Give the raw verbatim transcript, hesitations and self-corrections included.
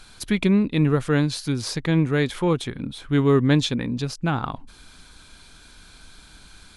speaking in reference to the second-rate fortunes we were mentioning just now.